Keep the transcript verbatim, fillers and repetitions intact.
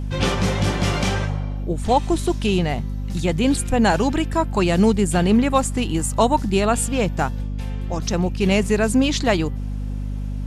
U fokusu Kine, jedinstvena rubrika koja nudi zanimljivosti iz ovog dijela svijeta, o čemu Kinezi razmišljaju,